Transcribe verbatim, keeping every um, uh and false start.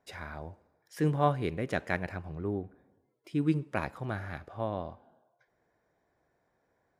เฉาซึ่งพ่อเห็นได้จากการกระทำของลูกที่วิ่งปราดเข้ามาหาพ่อ